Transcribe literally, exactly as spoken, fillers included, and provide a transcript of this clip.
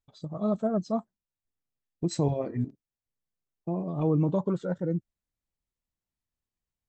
صح، اه فعلا صح. بص هو ال- اه هو الموضوع كله في الاخر انت.